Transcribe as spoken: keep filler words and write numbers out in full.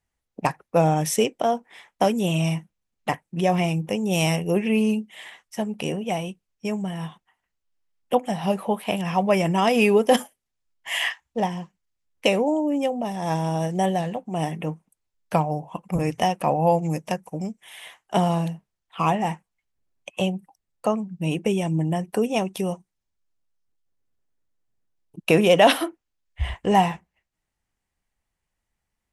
đặt ờ, ship á, tới nhà, đặt giao hàng tới nhà gửi riêng, xong kiểu vậy. Nhưng mà đúng là hơi khô khan, là không bao giờ nói yêu hết á. Là kiểu, nhưng mà nên là lúc mà được cầu người ta cầu hôn, người ta cũng ờ, hỏi là em có nghĩ bây giờ mình nên cưới nhau chưa, kiểu vậy đó. Là